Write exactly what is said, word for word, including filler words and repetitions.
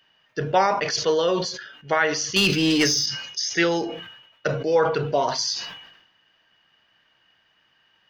The bomb explodes while Stevie is still aboard the bus.